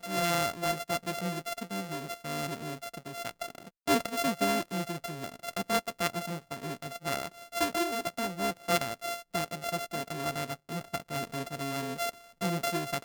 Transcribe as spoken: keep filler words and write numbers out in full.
uh, like that it needs to be useful and it needs to be sexy. Like, this is very easy to use. I thought that that was important as well. Something that there were products that existed in order to incorporate into the um, into such